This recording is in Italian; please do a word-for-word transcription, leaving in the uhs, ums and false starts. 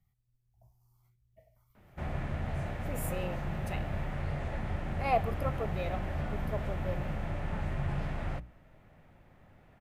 Sì, sì, cioè, eh, purtroppo è vero, purtroppo è vero.